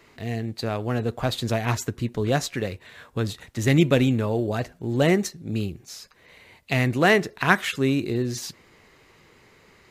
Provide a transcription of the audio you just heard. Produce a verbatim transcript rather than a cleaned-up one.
And uh, one of the questions I asked the people yesterday was, does anybody know what Lent means? And Lent actually is